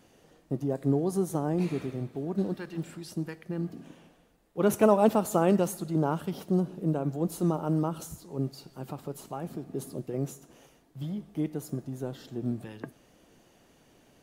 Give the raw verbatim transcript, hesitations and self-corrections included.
eine Diagnose sein, die dir den Boden unter den Füßen wegnimmt. Oder es kann auch einfach sein, dass du die Nachrichten in deinem Wohnzimmer anmachst und einfach verzweifelt bist und denkst, wie geht es mit dieser schlimmen Welt?